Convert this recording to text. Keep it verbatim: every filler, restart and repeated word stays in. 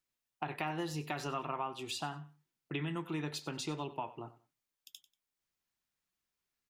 Arcades i casa del Raval Jussà, primer nucli d'expansió del poble.